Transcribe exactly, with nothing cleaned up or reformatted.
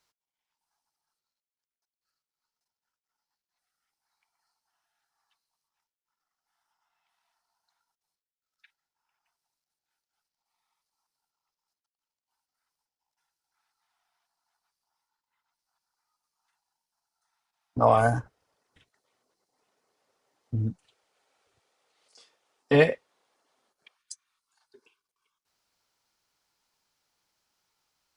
No, eh. Mm. E